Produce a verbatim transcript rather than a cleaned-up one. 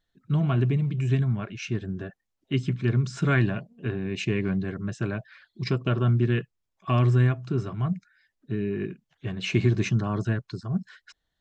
Normalde benim bir düzenim var iş yerinde. Ekiplerim sırayla e, şeye gönderirim. Mesela uçaklardan biri arıza yaptığı zaman, e, yani şehir dışında arıza yaptığı zaman